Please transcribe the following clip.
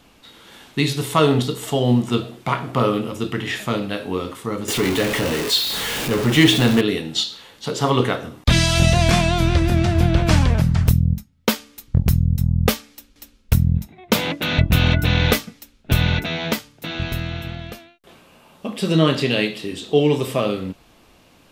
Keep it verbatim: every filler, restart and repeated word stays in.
These are the phones that formed the backbone of the British phone network for over three decades. They were produced in their millions, so let's have a look at them. Up to the nineteen eighties, all of the phones